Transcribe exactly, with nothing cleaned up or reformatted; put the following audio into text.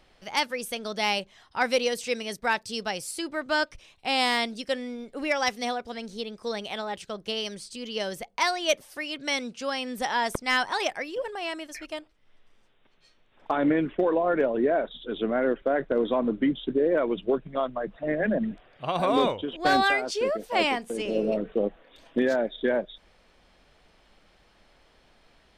Every single day. Our video streaming is brought to you by Superbook, and you can we are live from the Hiller Plumbing, Heating, Cooling, and Electrical Game Studios. Elliot Friedman joins us now. Elliot, are you in Miami this weekend? I'm in Fort Lauderdale, yes. As a matter of fact, I was on the beach today. I was working on my tan, and oh, I looked just well, fantastic. Aren't you fancy? So, yes, yes.